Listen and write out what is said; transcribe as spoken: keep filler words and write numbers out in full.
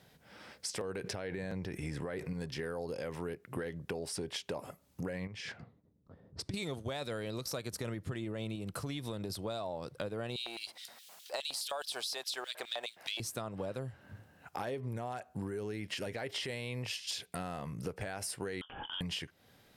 started at tight end. He's right in the Gerald Everett, Greg Dulcich range. Speaking of weather, it looks like it's going to be pretty rainy in Cleveland as well. Are there any any starts or sits you're recommending based on weather? I have not really, like I changed um, the pass rate in Chicago